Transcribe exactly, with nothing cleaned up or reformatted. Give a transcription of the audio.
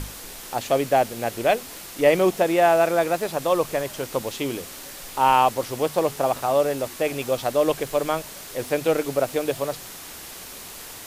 a su hábitat natural. Y ahí me gustaría darle las gracias a todos los que han hecho esto posible. A, por supuesto, a los trabajadores, los técnicos, a todos los que forman el Centro de Recuperación de Fauna